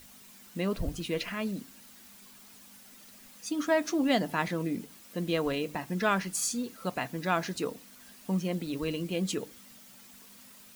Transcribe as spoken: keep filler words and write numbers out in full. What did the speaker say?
没有统计学差异。心衰住院的发生率分别为 百分之二十七 和 百分之二十九， 风险比为 零点九。